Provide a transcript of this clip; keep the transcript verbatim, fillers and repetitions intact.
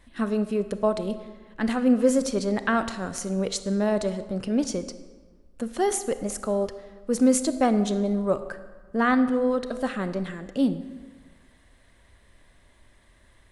Having viewed the body, and having visited an outhouse in which the murder had been committed, the first witness called was Mister Benjamin Rook, landlord of the Hand in Hand Inn.